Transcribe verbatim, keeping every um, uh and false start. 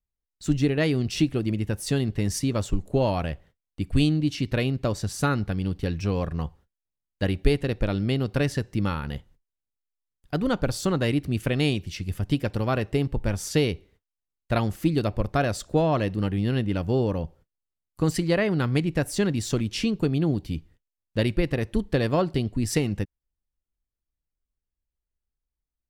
Suggerirei un ciclo di meditazione intensiva sul cuore di quindici, trenta o sessanta minuti al giorno, da ripetere per almeno tre settimane. Ad una persona dai ritmi frenetici che fatica a trovare tempo per sé, tra un figlio da portare a scuola ed una riunione di lavoro, consiglierei una meditazione di soli cinque minuti, da ripetere tutte le volte in cui sente